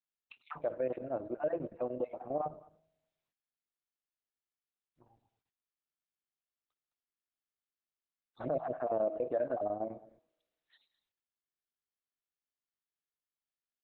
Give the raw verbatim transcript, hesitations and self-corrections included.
Cà phê nó là lấy mình không đẹp đúng không? Ờ, chắc chắn rồi.